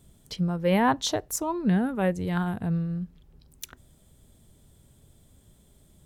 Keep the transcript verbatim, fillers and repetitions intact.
Thema Wertschätzung, ne, weil sie ja ähm,